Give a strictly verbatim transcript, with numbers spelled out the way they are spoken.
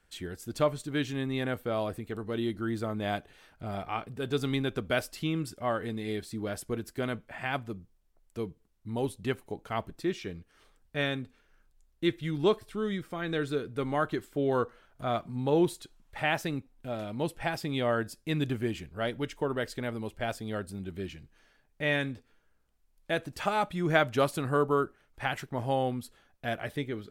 this year. It's the toughest division in the N F L. I think everybody agrees on that. Uh, I, that doesn't mean that the best teams are in the A F C West, but it's going to have the the most difficult competition. And if you look through, you find there's a the market for uh, most passing uh, most passing yards in the division, right? Which quarterback's going to have the most passing yards in the division? And at the top, you have Justin Herbert, Patrick Mahomes. At I think it was